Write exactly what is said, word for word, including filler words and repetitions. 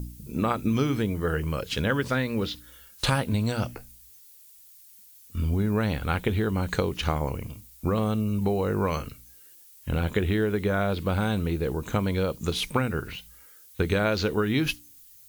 not moving very much, and everything was tightening up. And we ran. I could hear my coach hollering, "Run, boy, run." And I could hear the guys behind me that were coming up, the sprinters, the guys that were used